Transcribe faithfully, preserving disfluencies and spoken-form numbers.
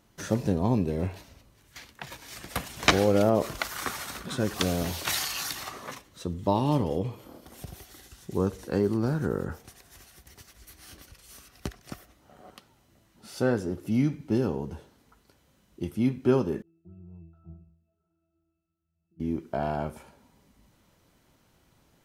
Something on there. Pull it out. Looks like a, it's a bottle with a letter. It says if you build, if you build it, you have